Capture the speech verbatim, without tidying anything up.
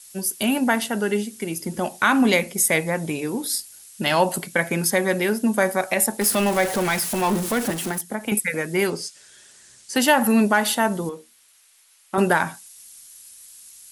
os embaixadores de Cristo. Então, a mulher que serve a Deus, né? Óbvio que para quem não serve a Deus, não vai, essa pessoa não vai tomar isso como algo importante, mas para quem serve a Deus, você já viu um embaixador andar?